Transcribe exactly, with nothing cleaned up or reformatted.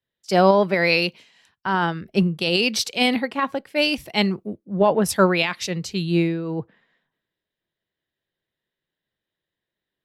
still very um, engaged in her Catholic faith? And what was her reaction to you